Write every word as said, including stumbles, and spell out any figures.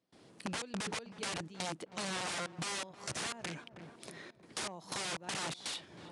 گل به گل گردید آرام باختر تا خاورش